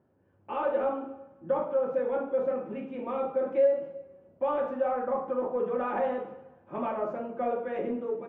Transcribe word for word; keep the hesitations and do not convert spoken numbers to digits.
आज हम डॉक्टर से वन परसेंट फ्री की मांग करके पांच हजार डॉक्टरों को जोड़ा है। हमारा संकल्प है हिंदू